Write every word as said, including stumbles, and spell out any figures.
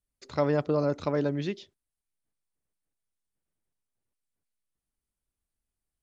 travailler un peu dans le travail de la musique?